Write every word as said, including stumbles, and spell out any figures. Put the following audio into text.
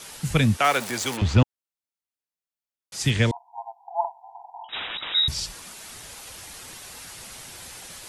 enfrentar a desilusão, se relacionar.